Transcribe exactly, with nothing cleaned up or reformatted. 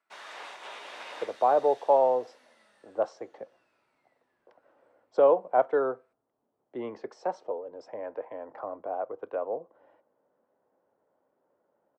that the Bible calls the Satan. So, after being successful in his hand-to-hand combat with the devil,